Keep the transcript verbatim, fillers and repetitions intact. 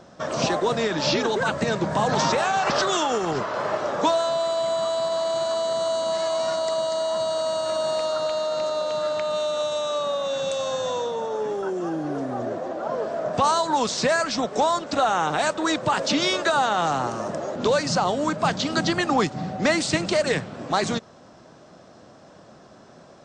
Chegou nele, girou batendo, Paulo Sérgio! Gol! Paulo Sérgio contra, é do Ipatinga! dois a um, Ipatinga diminui, meio sem querer, mas o